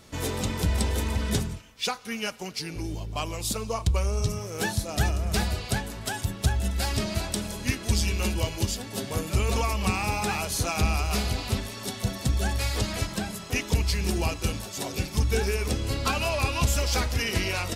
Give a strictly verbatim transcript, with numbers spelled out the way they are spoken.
Chacrinha continua balançando a pança e buzinando a moça, comandando a massa, e continua dando as ordens do terreiro. Alô, alô, seu Chacrinha,